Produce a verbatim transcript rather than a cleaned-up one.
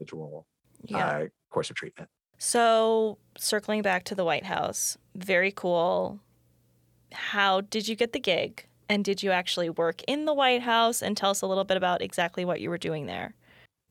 individual yeah. uh, course of treatment. So circling back to the White House, very cool. How did you get the gig? And did you actually work in the White House? And tell us a little bit about exactly what you were doing there.